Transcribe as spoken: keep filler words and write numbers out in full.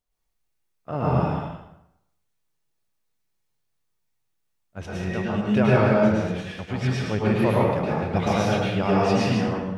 Ah, ah, ça c'est dans l'intérieur. En plus, ils ont été forts, le Barça, tu me diras aussi, hein.